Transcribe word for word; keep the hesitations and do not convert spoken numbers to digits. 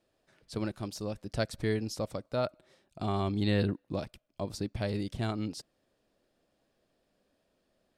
So when it comes to like the tax period and stuff like that, um, you need to like obviously pay the accountants.